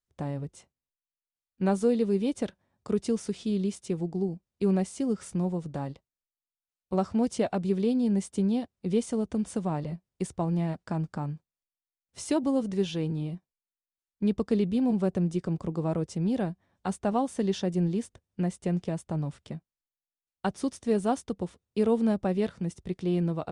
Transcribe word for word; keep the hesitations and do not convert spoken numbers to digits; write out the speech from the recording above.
таивать. Назойливый ветер крутил сухие листья в углу и уносил их снова вдаль. Лохмотья объявлений на стене весело танцевали, исполняя кан-кан. Все было в движении. Непоколебимым в этом диком круговороте мира оставался лишь один лист на стенке остановки. Отсутствие заступов и ровная поверхность приклеенного